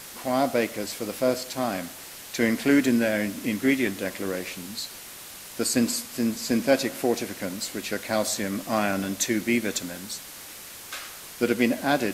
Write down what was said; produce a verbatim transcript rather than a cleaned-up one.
require bakers for the first time to include in their in ingredient declarations the syn syn synthetic fortificants, which are calcium, iron and two B vitamins, that have been added